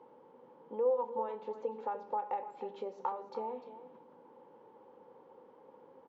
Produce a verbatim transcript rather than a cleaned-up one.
Know of more interesting transport app features out there?